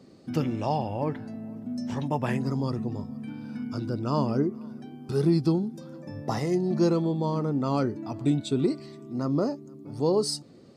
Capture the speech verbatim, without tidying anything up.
The Lord ரொம்ப பயங்கரமா இருக்குமா. அந்த நாள் பெரிதும் பயங்கரமான நாள் அப்படின்னு சொல்லி நம்ம வேர்ஸ்